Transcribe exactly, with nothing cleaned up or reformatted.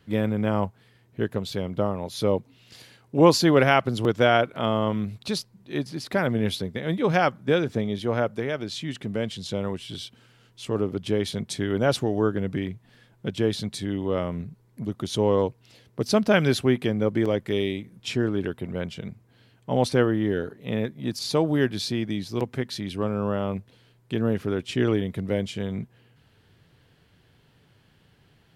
again, and now here comes Sam Darnold. So we'll see what happens with that. Um, just it's it's kind of an interesting thing. And you'll have the other thing is you'll have they have this huge convention center which is sort of adjacent to, and that's where we're going to be adjacent to um, Lucas Oil. But sometime this weekend there'll be like a cheerleader convention, almost every year, and it, it's so weird to see these little pixies running around getting ready for their cheerleading convention.